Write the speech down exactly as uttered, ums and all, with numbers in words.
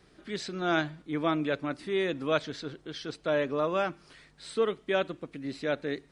Написано Евангелие от Матфея, двадцать шестая глава, с сорок пятого по пятидесятый